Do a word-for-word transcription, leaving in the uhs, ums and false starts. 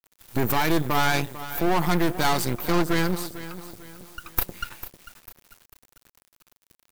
divided by four hundred thousand kilograms